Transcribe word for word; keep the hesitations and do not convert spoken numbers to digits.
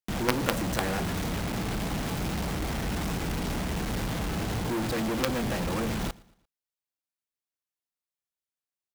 กูต้องตัดสินใจแล้วกูจะยกเลิกงานแต่งแล้วเว้ย